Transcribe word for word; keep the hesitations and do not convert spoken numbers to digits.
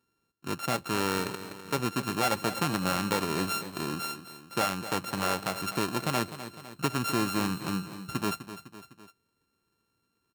the chapter definitely features a lot of fourteen in there, and that is, is John fourteen out of Foxy State. What kind of differences in, in people's